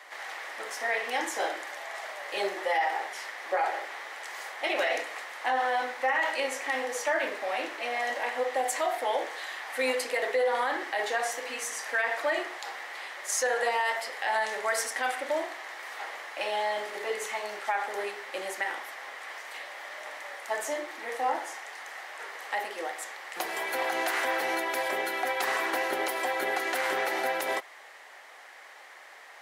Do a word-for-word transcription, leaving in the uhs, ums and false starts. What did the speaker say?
looks very handsome in that bridle. Anyway, um, that is kind of the starting point, and I hope that's helpful for you to get a bit on, adjust the pieces correctly so that uh, your horse is comfortable and the bit is hanging properly in his mouth. Hudson, your thoughts? I think he likes it.